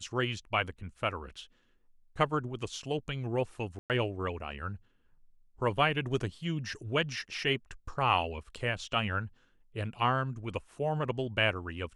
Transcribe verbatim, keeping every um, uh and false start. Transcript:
raised by the Confederates, covered with a sloping roof of railroad iron, provided with a huge wedge-shaped prow of cast iron, and armed with a formidable battery of